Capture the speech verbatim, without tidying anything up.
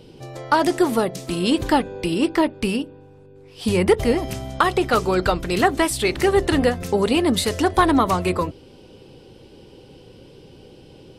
அதுக்கு வட்டி கட்டி கட்டி எதுக்கு? ஆர்டிகா கோல்ட் கம்பெனில பெஸ்ட் ரேட்க்கு வித்துருங்க. ஒரே நிமிஷத்துல பணமா வாங்கிக்கோங்க.